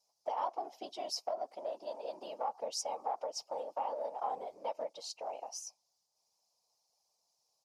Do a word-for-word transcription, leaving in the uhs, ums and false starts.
The album features fellow Canadian indie rocker Sam Roberts playing violin on "Never Destroy Us".